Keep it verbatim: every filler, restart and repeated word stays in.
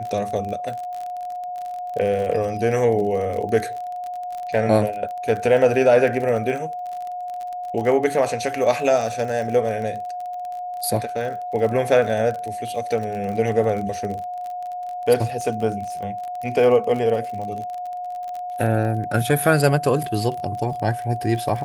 تعرفها ولا لأ؟ آه، رونالدينهو و- وبيكهام. كان اه كانت ريال مدريد عايزة تجيب رونالدينهو، وجابوا بيكهام عشان شكله أحلى، عشان يعمل لهم إعلانات. أنت صح فاهم؟ وجاب لهم فعلا إعلانات وفلوس أكتر من اللي رونالدينهو جابها لبرشلونة. ده صح. بتتحسب بيزنس، فاهم؟ أنت إيه رأيك- قول لي إيه رأيك في الموضوع ده؟ أم، انا شايف فعلا زي ما انت قلت بالظبط، انا متفق معاك في الحته دي بصراحه.